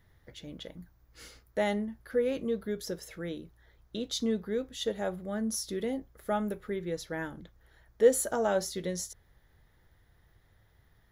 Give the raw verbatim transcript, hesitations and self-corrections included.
are changing. Then create new groups of three. Each new group should have one student from the previous round. This allows students